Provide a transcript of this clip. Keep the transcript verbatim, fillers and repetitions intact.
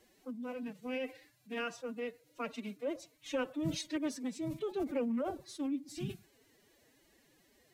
nu are nevoie de astfel de facilități și atunci trebuie să găsim tot împreună soluții